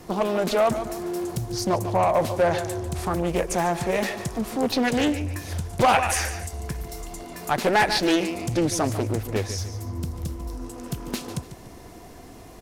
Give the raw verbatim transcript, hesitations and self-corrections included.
On the job, it's not part of the fun we get to have here, unfortunately, but I can actually do something with this.